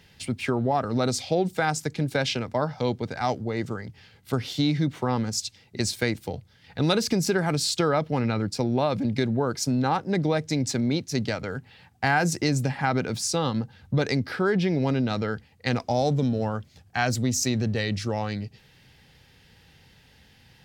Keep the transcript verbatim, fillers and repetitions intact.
with pure water. Let us hold fast the confession of our hope without wavering, for he who promised is faithful. And let us consider how to stir up one another to love and good works, not neglecting to meet together, as is the habit of some, but encouraging one another, and all the more as we see the day drawing